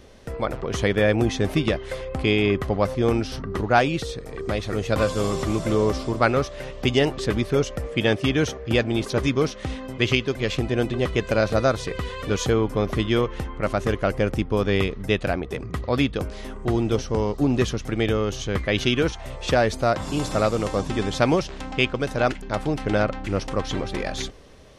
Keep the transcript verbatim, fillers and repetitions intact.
Bueno, pois a idea é moi sencilla, que poboacións rurais máis alonxadas dos núcleos urbanos teñan servizos financeiros e administrativos, de xeito que a xente non teña que trasladarse do seu concello para facer calquer tipo de, de trámite. O dito, un, dos, un desos primeiros caixeiros xa está instalado no concello de Samos e comezará a funcionar nos próximos días.